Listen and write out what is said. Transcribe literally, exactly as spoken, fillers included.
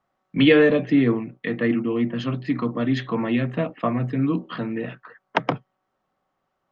Mila bederatziehun eta hirurogeita zortziko Parisko maiatza famatzen du jendeak.